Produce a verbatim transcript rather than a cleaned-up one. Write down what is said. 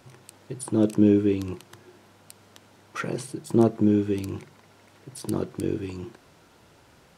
it's not moving, press, it's not moving, it's not moving,